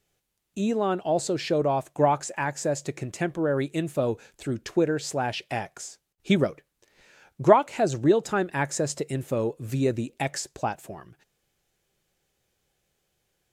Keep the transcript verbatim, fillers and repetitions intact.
Elon also showed off Grok's access to contemporary info through Twitter slash X. He wrote, Grok has real-time access to info via the X platform.